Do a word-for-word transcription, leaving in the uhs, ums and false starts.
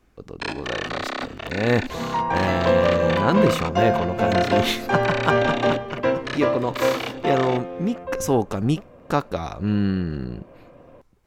ことでございましてね、えー、なんでしょうねこの感じいやこのいやあのみっかそうかみっかかうん